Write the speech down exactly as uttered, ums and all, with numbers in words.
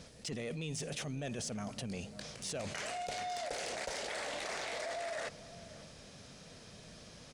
today. It means a tremendous amount to me. So.